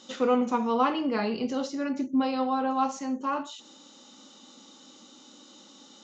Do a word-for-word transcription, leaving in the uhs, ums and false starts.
foram, não estava lá ninguém, então eles estiveram tipo meia hora lá sentados